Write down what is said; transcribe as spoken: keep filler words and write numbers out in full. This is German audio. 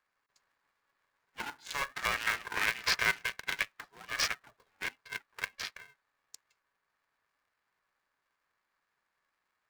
Nutzer können rechtzeitig elektronische Dokumente einstellen.